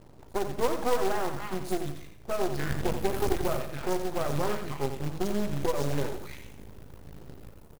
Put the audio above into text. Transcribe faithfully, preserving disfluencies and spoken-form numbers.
But don't go around teaching, telling people what it was, because of our young people who need the world.